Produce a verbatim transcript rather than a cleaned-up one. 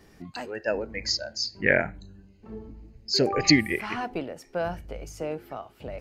I... That would make sense. Yeah. So, dude. Fabulous birthday so far, Flick.